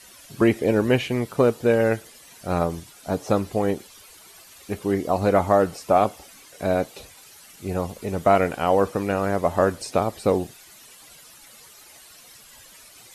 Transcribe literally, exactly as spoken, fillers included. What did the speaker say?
brief intermission clip there. Um, at some point, if we, I'll hit a hard stop at, you know, in about an hour from now, I have a hard stop. So